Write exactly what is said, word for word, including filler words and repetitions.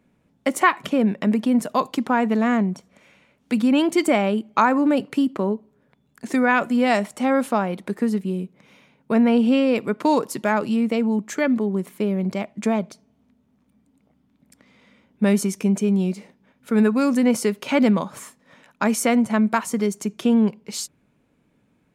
Attack him and begin to occupy the land. Beginning today, I will make people throughout the earth terrified because of you. When they hear reports about you, they will tremble with fear and de- dread. Moses continued, From the wilderness of Kedemoth, I sent ambassadors to King